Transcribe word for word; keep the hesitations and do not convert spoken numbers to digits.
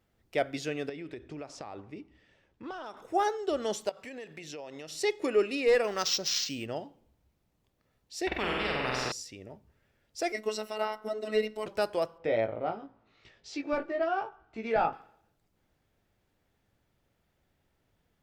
che ha bisogno d'aiuto e tu la salvi, ma quando non sta più nel bisogno, se quello lì era un assassino, se quello lì era un assassino, sai che cosa farà quando l'hai riportato a terra? Si guarderà, ti dirà: